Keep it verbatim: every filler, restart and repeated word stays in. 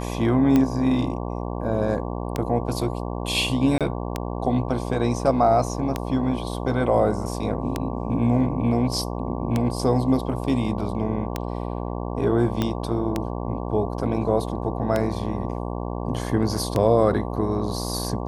filmes e é, foi como uma pessoa que tinha como preferência máxima filmes de super-heróis, assim, não, não, não são os meus preferidos, não, eu evito um pouco, também gosto um pouco mais de, de filmes históricos, se